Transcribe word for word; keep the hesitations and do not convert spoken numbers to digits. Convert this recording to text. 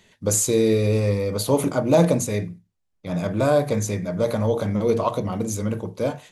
بس بس هو في قبلها كان سايبني. يعني قبلها كان سايبني، قبلها كان هو كان ناوي يتعاقد مع نادي الزمالك وبتاع.